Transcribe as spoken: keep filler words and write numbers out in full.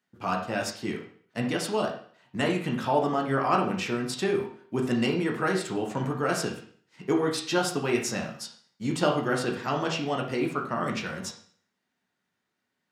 Podcast Q. And guess what? Now you can call them on your auto insurance too, with the Name Your Price tool from Progressive. It works just the way it sounds. You tell Progressive how much you want to pay for car insurance,